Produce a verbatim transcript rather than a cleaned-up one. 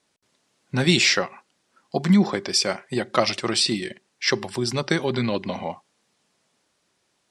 — Навіщо? Обнюхайтеся, як кажуть в Росії, щоб визнати один одного.